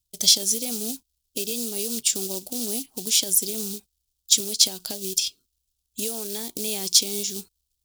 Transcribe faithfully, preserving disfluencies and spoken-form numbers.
etashaziremu eri enyuma y'omucungwa gumwe ogushaziremu kimwe kya kabiri yoona neya kyenju.